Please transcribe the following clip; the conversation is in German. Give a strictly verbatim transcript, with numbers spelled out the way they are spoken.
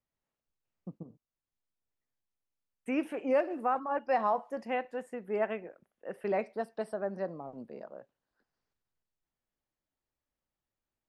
Die für irgendwann mal behauptet hätte, sie wäre, vielleicht wäre es besser, wenn sie ein Mann wäre.